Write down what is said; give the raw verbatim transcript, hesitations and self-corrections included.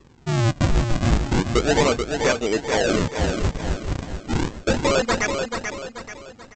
But we're gonna definitely call it.